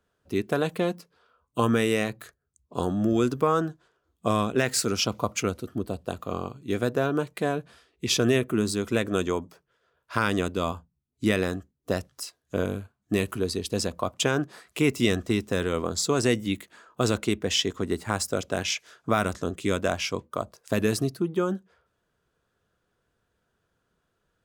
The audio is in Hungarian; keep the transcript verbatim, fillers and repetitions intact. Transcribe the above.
tételeket, amelyek a múltban a legszorosabb kapcsolatot mutatták a jövedelmekkel, és a nélkülözők legnagyobb hányada jelentett ö, nélkülözést ezek kapcsán. Két ilyen tételről van szó. Az egyik az a képesség, hogy egy háztartás váratlan kiadásokat fedezni tudjon.